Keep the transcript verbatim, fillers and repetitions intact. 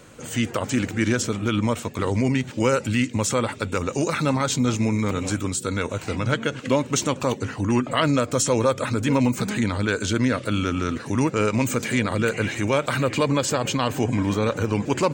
في تعطيل كبير ياسر للمرفق العمومي ولمصالح الدولة، واحنا ما عادش نجموا نزيدوا نستناو اكثر من هكا. دونك باش نلقاو الحلول، عندنا تصورات، احنا ديما منفتحين على جميع الحلول، منفتحين على الحوار. احنا طلبنا ساعه باش نعرفوهم الوزراء هذوم، وطلبنا